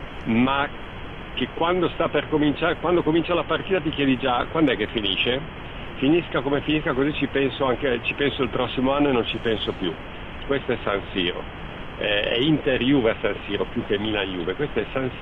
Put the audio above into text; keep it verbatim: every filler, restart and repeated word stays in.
ma che quando sta per cominciare, quando comincia la partita ti chiedi già quando è che finisce, finisca come finisca, così ci penso anche ci penso il prossimo anno e non ci penso più. Questo è San Siro, è Inter Juve a San Siro più che Milan Juve, questo è San Siro.